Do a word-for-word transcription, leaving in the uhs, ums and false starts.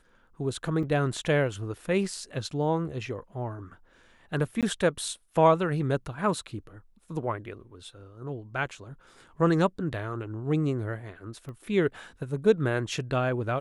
who was coming downstairs with a face as long as your arm. And a few steps farther he met the housekeeper, for the wine dealer was uh, an old bachelor, running up and down and wringing her hands for fear that the good man should die without